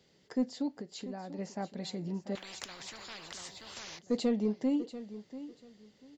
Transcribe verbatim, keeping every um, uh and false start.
cât su, cât și la adresa președintelui Klaus Iohannis. Pe cel dintâi,